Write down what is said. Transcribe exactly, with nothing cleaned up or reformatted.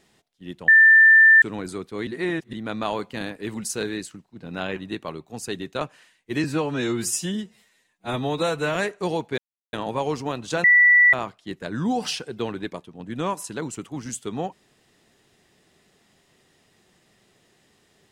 qu'il est en selon les autorités. L'imam marocain est, vous le savez, sous le coup d'un arrêt validé par le Conseil d'État et désormais aussi un mandat d'arrêt européen. On va rejoindre Jeanne qui est à Lourches dans le département du Nord. C'est là où se trouve justement